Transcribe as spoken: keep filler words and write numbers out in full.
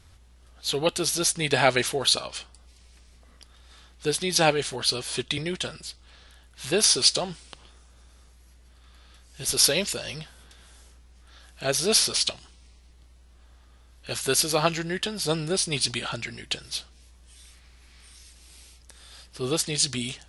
So what does this need to have a force of? This needs to have a force of fifty newtons. This system is the same thing as this system. If this is one hundred newtons, then this needs to be one hundred newtons. So this needs to be